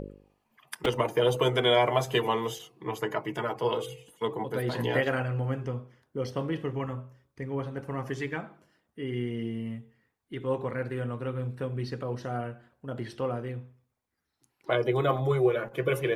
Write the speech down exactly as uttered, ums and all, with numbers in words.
Los marcianos pueden tener armas que igual nos, nos decapitan a todos. Como Otra, y se integran en el momento. Los zombies, pues bueno, tengo bastante forma física y, y puedo correr, tío. No creo que un zombie sepa usar una pistola, tío. Vale, tengo una muy buena. ¿Qué prefieres?